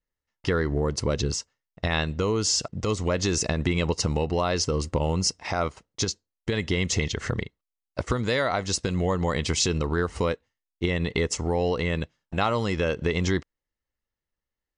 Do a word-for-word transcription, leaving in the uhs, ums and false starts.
Gary Ward's wedges. And those those wedges and being able to mobilize those bones have just been a game changer for me. From there, I've just been more and more interested in the rear foot, in its role in not only the, the injury